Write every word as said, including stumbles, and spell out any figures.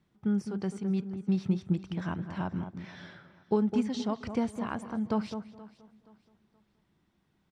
so dass sie mit, mich nicht mitgerannt haben. Und dieser Schock, der saß dann doch